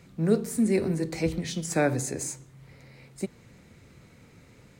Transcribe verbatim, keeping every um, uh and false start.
Nutzen Sie unsere technischen Services.